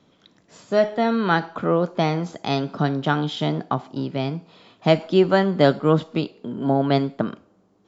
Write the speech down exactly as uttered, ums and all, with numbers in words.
certain macro trends and conjunction of event have given the growth momentum